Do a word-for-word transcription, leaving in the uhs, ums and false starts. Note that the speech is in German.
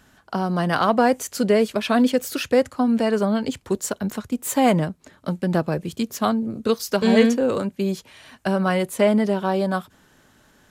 äh, meine Arbeit, zu der ich wahrscheinlich jetzt zu spät kommen werde, sondern ich putze einfach die Zähne und bin dabei, wie ich die Zahnbürste mhm. halte und wie ich äh, meine Zähne der Reihe nach